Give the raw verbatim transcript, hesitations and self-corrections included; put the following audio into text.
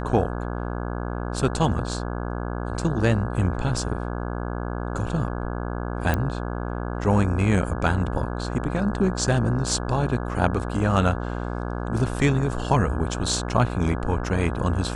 Cork. Sir Thomas, until then impassive, got up, and, drawing near a bandbox, he began to examine the spider crab of Guyana with a feeling of horror which was strikingly portrayed on his